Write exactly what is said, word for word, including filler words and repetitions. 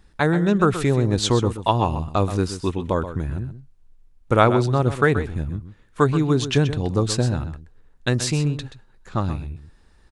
I remember feeling a sort of awe of this little dark man, but I was not afraid of him, for he was gentle though sad, and seemed kind.